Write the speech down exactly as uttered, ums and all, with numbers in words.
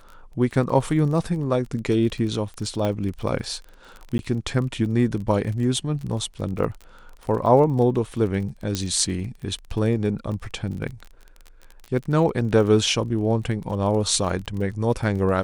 We can offer you nothing like the gaieties of this lively place. We can tempt you neither by amusement nor splendor, for our mode of living, as you see, is plain and unpretending. Yet no endeavours shall be wanting on our side to make Northanger